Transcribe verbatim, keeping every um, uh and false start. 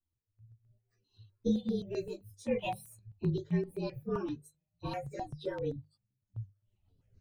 Edie visits Tergus and becomes their informant, as does Joey.